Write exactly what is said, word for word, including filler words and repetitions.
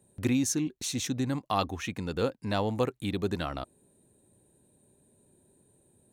ഗ്രീസിൽ ശിശുദിനം ആഘോഷിക്കുന്നത് നവംബർ ഇരുപതിനാണ്.